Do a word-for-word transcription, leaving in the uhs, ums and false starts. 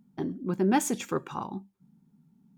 And with a message for Paul,